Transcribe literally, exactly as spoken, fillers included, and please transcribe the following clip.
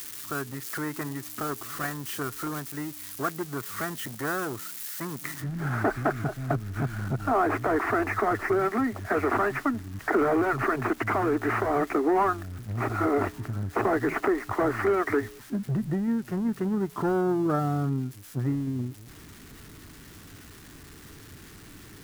uh, district and you spoke French uh, fluently. What did the French girls think? Oh, I spoke French quite fluently as a Frenchman, because I learned French at college before I went to war, uh, so I could speak quite fluently. Do, do you can you can you recall um, the